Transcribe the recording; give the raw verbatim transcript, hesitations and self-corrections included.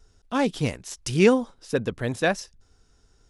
"I can't steal," said the princess.